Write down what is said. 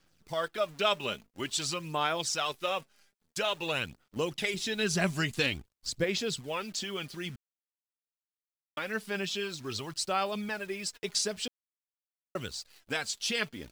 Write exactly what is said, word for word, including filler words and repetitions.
Park of Dublin, which is a mile south of Dublin. Location is everything. Spacious one, two, and three minor finishes, resort-style amenities, exceptional service. That's Champion